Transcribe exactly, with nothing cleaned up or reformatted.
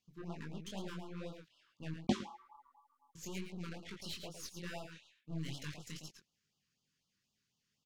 wo man am mittlerweile ähm, sehen, wo man dann plötzlich was wieder, ich darf jetzt nicht